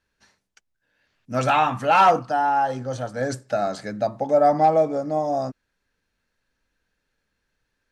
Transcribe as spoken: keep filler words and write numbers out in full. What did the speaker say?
Nos daban flauta y cosas de estas, que tampoco era malo, pero no.